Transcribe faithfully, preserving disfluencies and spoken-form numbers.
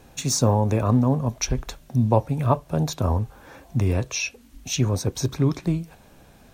She saw the unknown object bobbing up and down the edge. She was absolutely